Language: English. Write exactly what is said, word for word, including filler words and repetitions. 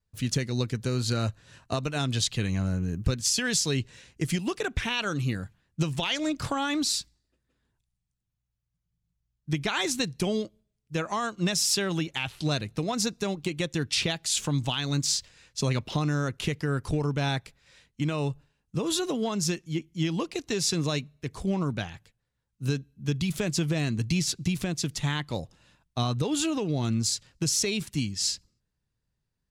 If you take a look at those, uh, uh, but no, I'm just kidding. Uh, but seriously, if you look at a pattern here, the violent crimes, the guys that don't, that aren't necessarily athletic, the ones that don't get, get their checks from violence, so like a punter, a kicker, a quarterback, you know, those are the ones that you, you look at this and like the cornerback, the the defensive end, the de- defensive tackle. Uh, those are the ones, the safeties.